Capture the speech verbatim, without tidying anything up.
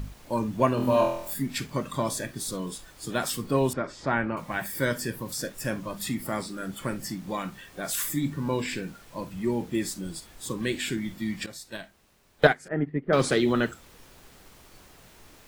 on one of our future podcast episodes. So that's for those that sign up by thirtieth of September two thousand twenty-one. That's free promotion of your business. So make sure you do just that. Jax, anything else that you want to